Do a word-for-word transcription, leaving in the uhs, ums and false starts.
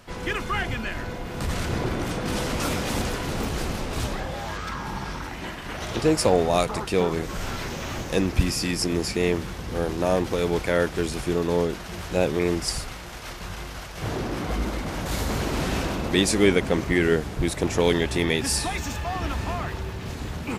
Get a frag in there! It takes a lot to kill the N P Cs in this game, or non-playable characters if you don't know what that means. Basically the computer who's controlling your teammates. This place is falling apart.